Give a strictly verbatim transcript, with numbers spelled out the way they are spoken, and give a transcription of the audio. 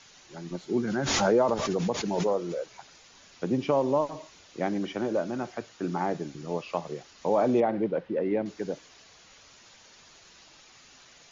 يعني مسؤول هناك هيعرف يظبط لي موضوع الحجز. فدي ان شاء الله يعني مش هنقلق منها في حته الميعاد اللي هو الشهر. يعني هو قال لي يعني بيبقى في ايام كده